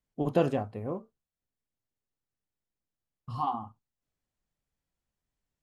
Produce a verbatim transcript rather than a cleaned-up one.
उतर जाते हो। हाँ